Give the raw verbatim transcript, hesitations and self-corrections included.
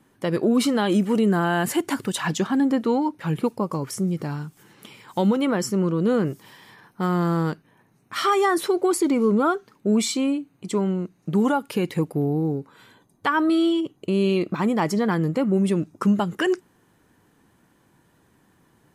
그다음에 옷이나 이불이나 세탁도 자주 하는데도 별 효과가 없습니다. 어머니 말씀으로는 어, 하얀 속옷을 입으면 옷이 좀 노랗게 되고 땀이 이, 많이 나지는 않는데 몸이 좀 금방 끈